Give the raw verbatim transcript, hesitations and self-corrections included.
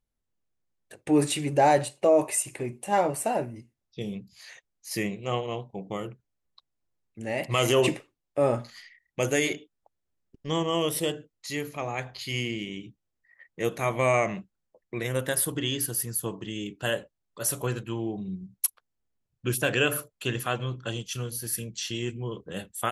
positividade tóxica e tal, sabe? Sim, sim, não, não, concordo. Né? Mas Tipo, eu, ah, mas daí, não, não, eu só ia te falar que eu tava lendo até sobre isso, assim, sobre pa- essa coisa do, do Instagram, que ele faz no- a gente não se sentir, é,